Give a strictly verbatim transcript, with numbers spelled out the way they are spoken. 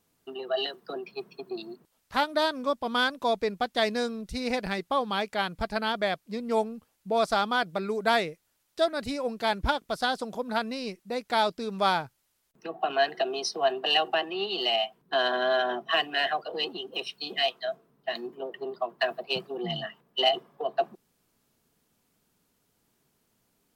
หรือว่าเริ่มต้นที่ที่ดีทางด้านงบประมาณก็เป็นปัจจัยหนึ่งที่เฮ็ดให้เป้าหมายการพัฒนาแบบยืนยงบ่สามารถบรรลุได้เจ้าหน้าที่องค์การภาคประชาสังคมท่านนี้ได้กล่าวตื่มว่างบประมาณก็มีส่วนแล้วบัดนี้แหละอ่าผ่านมาเฮาก็เอ่ยอิง เอฟ ดี ไอ เนาะการลงทุนของต่างประเทศอยู่หลายๆและพวกกับ